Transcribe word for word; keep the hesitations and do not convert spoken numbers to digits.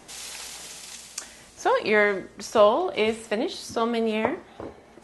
So your sole is finished, sole meunière.